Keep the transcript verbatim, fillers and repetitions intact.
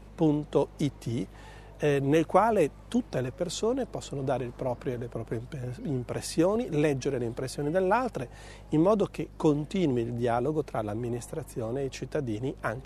punto it, eh, nel quale tutte le persone possono dare il proprio, le proprie impressioni, leggere le impressioni dell'altre, in modo che continui il dialogo tra l'amministrazione e i cittadini anche